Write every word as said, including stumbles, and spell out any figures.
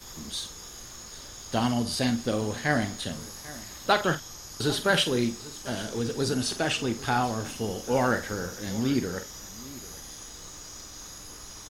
Donald Xantho Harrington. Doctor was especially uh, was was an especially powerful orator and leader.